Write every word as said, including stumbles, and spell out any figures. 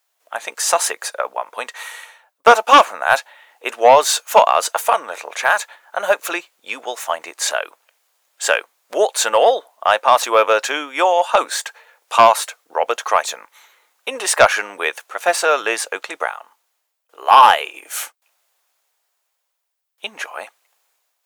I think Sussex at one point. But apart from that, it was, for us, a fun little chat, and hopefully you will find it so. So, warts and all, I pass you over to your host, past Robert Crichton, in discussion with Professor Liz Oakley-Brown. Live. Enjoy.